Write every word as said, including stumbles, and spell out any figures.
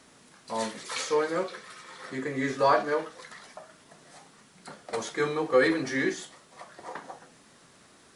of soy milk. You can use light milk or skim milk or even juice.